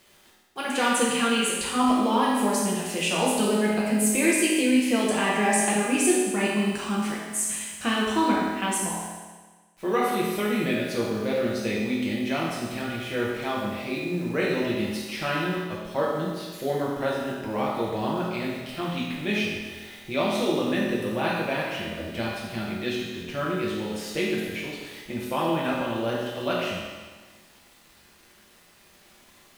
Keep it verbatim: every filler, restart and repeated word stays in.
One of Johnson County's top law enforcement officials delivered a conspiracy theory-filled address at a recent right-wing conference. Kyle Palmer has more. For roughly thirty minutes over Veterans Day weekend, Johnson County Sheriff Calvin Hayden railed against China, apartments, former President Barack Obama, and the county commission. He also lamented the lack of action by the Johnson County District Attorney as well as state officials in following up on alleged election